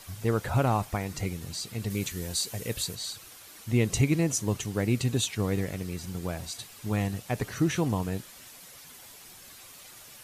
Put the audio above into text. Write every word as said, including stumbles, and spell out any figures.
They were cut off by Antigonus and Demetrius at Ipsus. The Antigonids looked ready to destroy their enemies in the west, when, at the crucial moment,